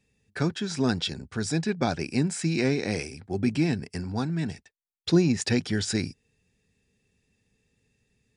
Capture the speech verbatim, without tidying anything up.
Coach's Luncheon, presented by the N C A A, will begin in one minute. Please take your seat.